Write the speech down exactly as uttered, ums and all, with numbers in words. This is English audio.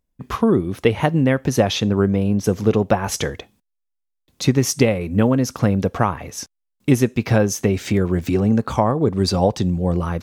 prove they had in their possession the remains of Little Bastard. To this day, no one has claimed the prize. Is it because they fear revealing the car would result in more lives